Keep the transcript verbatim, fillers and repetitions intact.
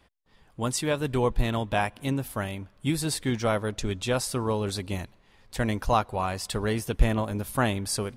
Once you have the door panel back in the frame, use a screwdriver to adjust the rollers again, turning clockwise to raise the panel in the frame so it